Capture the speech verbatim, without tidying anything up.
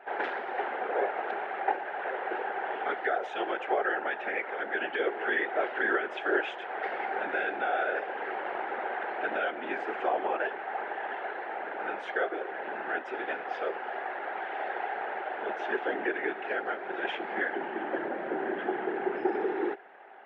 I've got so much water in my tank. I'm going to do a pre a pre-rinse first, and then uh, and then I'm going to use the foam on it, and then scrub it and rinse it again. So let's see if I can get a good camera position here.